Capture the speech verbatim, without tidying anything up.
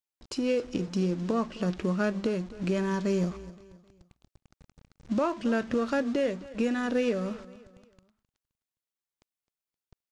tye idye bok latuk adek gin aryo. Bok latuk adek gin aryo